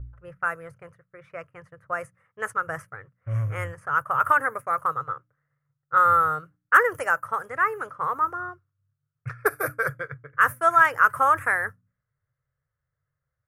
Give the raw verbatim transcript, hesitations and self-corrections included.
Give me five years cancer-free. She had cancer twice, and that's my best friend. Mm-hmm. And so I, call, I called her before I called my mom. Um, I don't even think I called. Did I even call my mom? I feel like I called her.